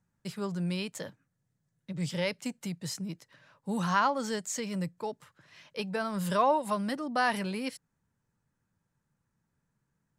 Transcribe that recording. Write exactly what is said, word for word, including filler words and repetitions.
zich wilde meten. Ik begrijp die types niet. Hoe halen ze het zich in de kop? Ik ben een vrouw van middelbare leeftijd.